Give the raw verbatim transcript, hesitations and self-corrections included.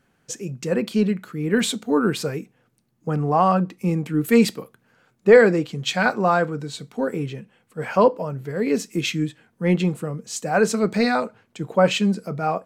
as a dedicated creator supporter site when logged in through Facebook. There, they can chat live with a support agent for help on various issues ranging from status of a payout to questions about